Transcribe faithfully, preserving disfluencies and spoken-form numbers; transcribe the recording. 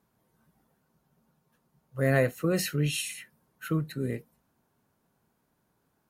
When I first reached through to it.